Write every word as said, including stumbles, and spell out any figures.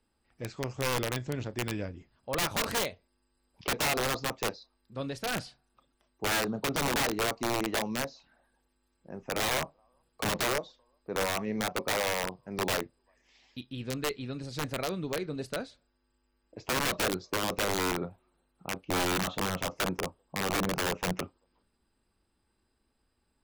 Es Jorge de Lorenzo y nos atiende ya allí. Hola, Jorge. ¿Qué tal? Buenas noches. ¿Dónde estás? Pues me encuentro muy mal. Llevo aquí ya un mes encerrado, como todos, pero a mí me ha tocado en Dubái. ¿Y, y dónde y dónde estás encerrado en Dubái? ¿Dónde estás? Estoy en un hotel, estoy en un hotel aquí más o menos al centro, a unos diez metros del centro.